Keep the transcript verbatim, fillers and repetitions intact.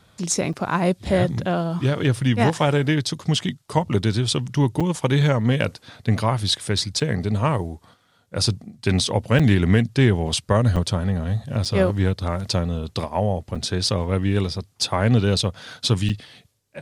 digitalisering på iPad. Ja, og, ja, ja fordi ja. hvorfor er det det? Så måske koble det til. Så du har gået fra det her med, at den grafiske facilitering, den har jo, altså dens oprindelige element, det er vores børnehavetegninger, ikke? Altså jo. Vi har tegnet drager og prinsesser og hvad vi ellers har tegnet der, så, så vi